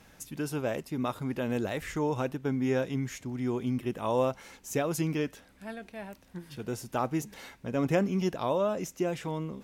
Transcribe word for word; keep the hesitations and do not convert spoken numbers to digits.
Es ist wieder soweit, wir machen wieder eine Live-Show. Heute bei mir im Studio Ingrid Auer. Servus Ingrid. Hallo Gerhard. Schön, dass du da bist. Meine Damen und Herren, Ingrid Auer ist ja schon